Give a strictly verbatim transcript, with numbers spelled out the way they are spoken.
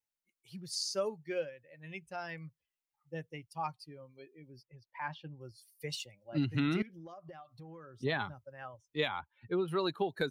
he was so good. And anytime that they talked to him, it was his passion was fishing. Like mm-hmm. the dude loved outdoors, yeah. like nothing else. Yeah, it was really cool because